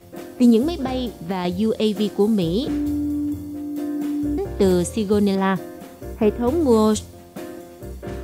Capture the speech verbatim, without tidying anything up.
Vì những máy bay và u a vê của Mỹ từ Sigonella, hệ thống mua